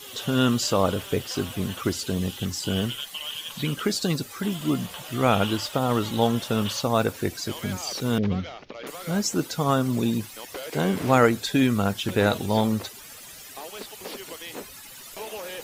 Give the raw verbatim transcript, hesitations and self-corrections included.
term side effects of vincristine are concerned, vincristine's a pretty good drug as far as long-term side effects are concerned. Most of the time we don't worry too much about long-term